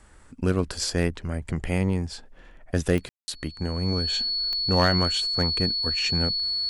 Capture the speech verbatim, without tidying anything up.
little to say to my companions, as they could speak no English, nor I much Thlinkit or Chinook.